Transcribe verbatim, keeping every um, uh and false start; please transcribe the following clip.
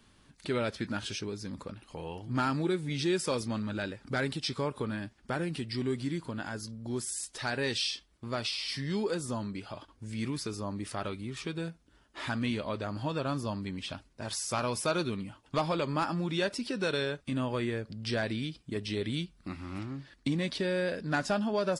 که برات پیت نقششو بازی میکنه. خب مأمور ویژه سازمان ملله. برای اینکه چیکار کنه؟ برای اینکه جلوگیری کنه از گسترش و شیوع زامبی ها. ویروس زامبی فراگیر شده، همه آدم ها دارن زامبی میشن در سراسر دنیا. و حالا مأموریتی که داره این آقای جری یا جری اینه که نه تنها باید از